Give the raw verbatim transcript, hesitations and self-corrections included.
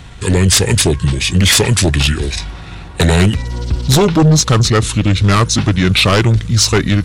allein verantworten muss. Und ich verantworte sie auch. Allein. So Bundeskanzler Friedrich Merz über die Entscheidung, Israel